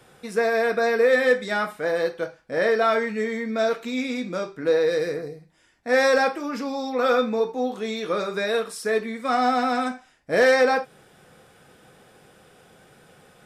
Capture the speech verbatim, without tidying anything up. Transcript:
est belle et bien faite, elle a une humeur qui me plaît. Elle a toujours le mot pour rire, verser du vin. Elle a